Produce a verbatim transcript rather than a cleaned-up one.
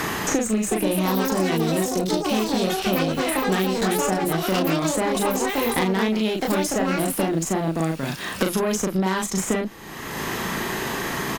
This is Lisa Gay Hamilton, and you're listening to K P F K ninety point seven F M in Los Angeles and ninety-eight point seven F M in Santa Barbara, the voice of mass dissent.